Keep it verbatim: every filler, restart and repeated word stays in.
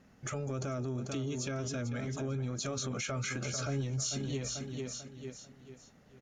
中国大陆第一家在美国纽交所上市的餐饮企业。